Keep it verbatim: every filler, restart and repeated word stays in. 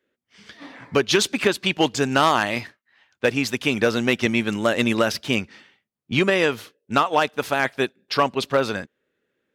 But just because people deny that he's the king doesn't make him even le- any less king. You may have not liked the fact that Trump was president.